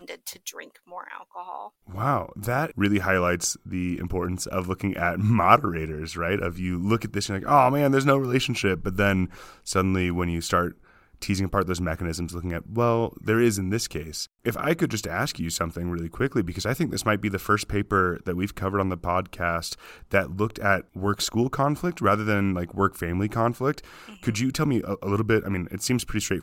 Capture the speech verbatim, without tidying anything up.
to drink more alcohol. Wow, that really highlights the importance of looking at moderators, right? Of you look at this and you're like, oh man, there's no relationship. But then suddenly when you start teasing apart those mechanisms, looking at, well, there is in this case. If I could just ask you something really quickly, because I think this might be the first paper that we've covered on the podcast that looked at work-school conflict rather than like work-family conflict. Mm-hmm. Could you tell me a, a little bit? I mean, it seems pretty straightforward.